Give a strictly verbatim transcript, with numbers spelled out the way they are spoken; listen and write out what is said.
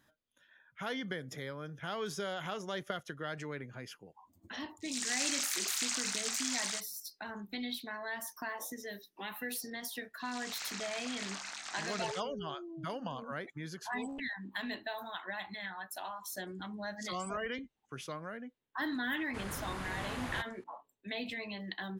How you been, Taylin? How's uh, how's life after graduating high school? I've been great. It's, it's super busy. I just um, finished my last classes of my first semester of college today, and I go to Belmont. Belmont, right? Music school. I am. I'm at Belmont right now. It's awesome. I'm loving it. Songwriting for songwriting. I'm minoring in songwriting. I'm majoring in um,